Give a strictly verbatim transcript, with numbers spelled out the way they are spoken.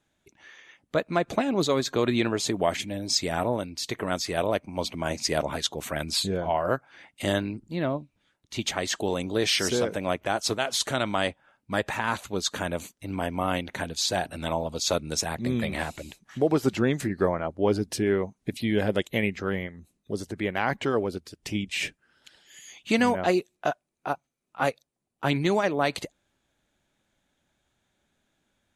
But my plan was always go to the University of Washington in Seattle and stick around Seattle like most of my Seattle high school friends yeah. are and, you know, teach high school English or That's something it. like that. So that's kind of my, my path was kind of in my mind kind of set. And then all of a sudden this acting mm. thing happened. What was the dream for you growing up? Was it to, if you had like any dream, was it to be an actor or was it to teach? You know, you know? I, uh, uh, I, I knew I liked